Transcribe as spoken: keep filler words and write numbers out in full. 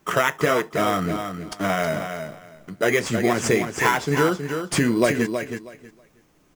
cracked out, um, uh, I guess you want to say passenger to like his, like his, like his